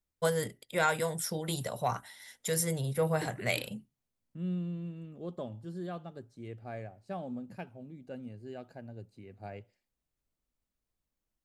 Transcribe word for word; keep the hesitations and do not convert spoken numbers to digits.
或者又要用出力的话，就是你就会很累。嗯，我懂，就是要那个节拍啦。像我们看红绿灯也是要看那个节拍。